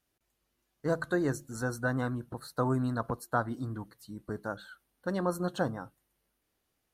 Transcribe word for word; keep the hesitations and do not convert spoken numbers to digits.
Jak to jest ze zdaniami powstałymi na podstawie indukcji, pytasz? To nie ma znaczenia.